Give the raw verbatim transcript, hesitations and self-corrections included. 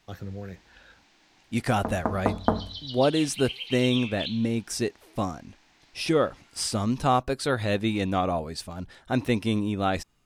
o'clock in the morning. You caught that right. What is the thing that makes it fun? Sure, some topics are heavy and not always fun. I'm thinking Eli